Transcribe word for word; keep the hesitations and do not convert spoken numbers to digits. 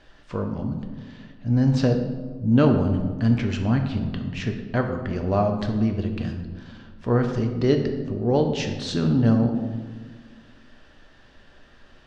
for a moment, and then said, "No one who enters my kingdom should ever be allowed to leave it again, for if they did, the world should soon know